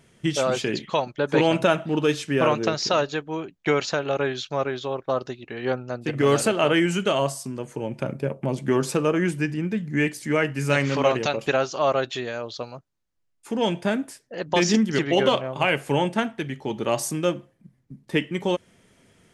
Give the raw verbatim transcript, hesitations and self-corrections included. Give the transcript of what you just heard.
Hiçbir Ya şey. komple backend. Frontend burada hiçbir yerde Frontend yok yani. sadece bu görsel arayüz arayüz oralarda giriyor. İşte Yönlendirmeler görsel falan. arayüzü de aslında frontend yapmaz. Görsel arayüz dediğinde U X U I E, designerlar Frontend yapar. biraz aracı ya o zaman. Frontend E, dediğim basit gibi gibi o görünüyor da ama. hayır, frontend de bir coder. Aslında teknik olarak